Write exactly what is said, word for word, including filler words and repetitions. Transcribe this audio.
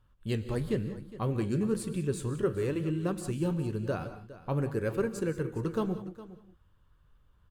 என் பையன் அவங்க யூனிவர்சிட்டில சொல்ற வேலையெல்லாம் செய்யாம இருந்தா அவனுக்கு ரெஃபரன்ஸ் லெட்டர் கொடுக்காம